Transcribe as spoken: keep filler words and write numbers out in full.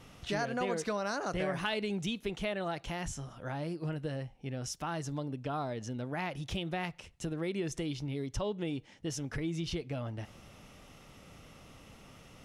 You had to know what's were, going on out they there. They were hiding deep in Cadillac Castle, right? One of the, you know, spies among the guards. And the rat, he came back to the radio station here. He told me there's some crazy shit going down.